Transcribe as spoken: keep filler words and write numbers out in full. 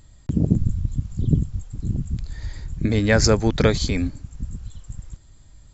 меня зовут рахим